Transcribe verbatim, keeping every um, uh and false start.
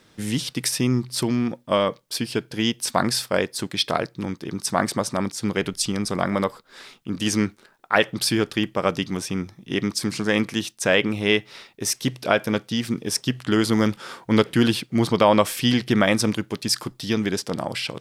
wichtig sind, um äh, Psychiatrie zwangsfrei zu gestalten und eben Zwangsmaßnahmen zu reduzieren, solange wir noch in diesem alten Psychiatrieparadigma sind, eben zum schlussendlich zeigen, hey, es gibt Alternativen, es gibt Lösungen und natürlich muss man da auch noch viel gemeinsam darüber diskutieren, wie das dann ausschaut.